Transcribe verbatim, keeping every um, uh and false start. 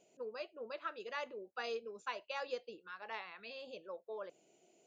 หนูไม่หนูไม่ทำอีกก็ได้หนูไปหนูใส่แก้วเยติมาก็ได้ไม่ให้เห็นโลโก้เลย